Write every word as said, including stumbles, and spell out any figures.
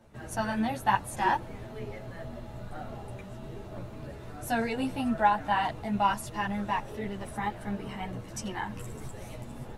So then there's that step. So reliefing brought that embossed pattern back through to the front from behind the patina.